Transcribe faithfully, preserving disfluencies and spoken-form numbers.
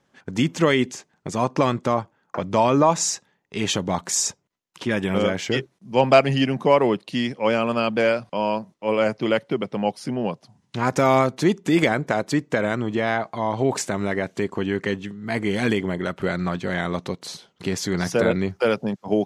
A Detroit, az Atlanta, a Dallas és a Bucks. Ki legyen az Ö, első? Van bármi hírünk arról, hogy ki ajánlaná be a, a lehető legtöbbet, a maximumot? Hát a Twitter, igen, tehát Twitteren ugye a Hawks emlegették, hogy ők egy meg, elég meglepően nagy ajánlatot készülnek Szeret, tenni. Szeretnénk a